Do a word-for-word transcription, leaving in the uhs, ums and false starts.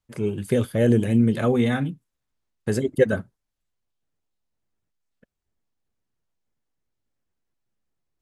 اللي فيها الخيال العلمي القوي يعني. فزي كده.